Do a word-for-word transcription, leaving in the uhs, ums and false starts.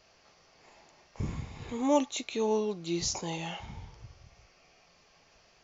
мультики уолт диснея